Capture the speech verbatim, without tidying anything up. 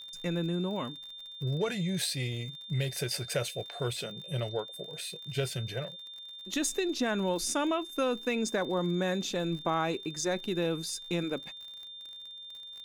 in the new norm. What do you see makes a successful person in a workforce, just in general? Just in general, some of the things that were mentioned by executives in the